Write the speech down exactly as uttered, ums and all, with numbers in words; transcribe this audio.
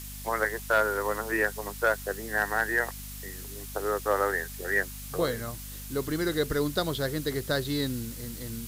Hola, ¿qué tal? Buenos días, ¿cómo estás, Karina, Mario? Y un saludo a toda la audiencia. Bien. Bueno, lo primero que preguntamos a la gente que está allí en, en, en